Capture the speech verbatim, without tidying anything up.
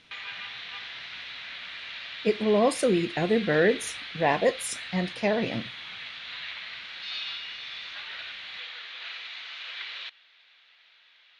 It will also eat other birds, rabbits, and carrion.